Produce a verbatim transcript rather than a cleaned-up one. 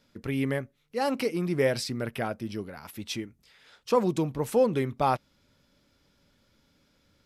prime e anche in diversi mercati geografici. Ciò ha avuto un profondo impatto